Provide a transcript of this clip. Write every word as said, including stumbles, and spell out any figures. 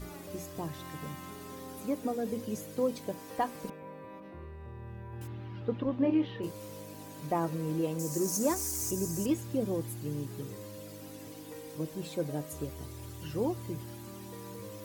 фисташковым. Цвет молодых листочков так что трудно решить, давние ли они друзья или близкие родственники. Вот еще два цвета – желтый